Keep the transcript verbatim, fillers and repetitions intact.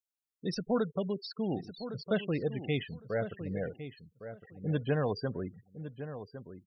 They supported public schools, supported especially public education, schools, for, especially African education for African Americans. In the General Assembly, in the General Assembly,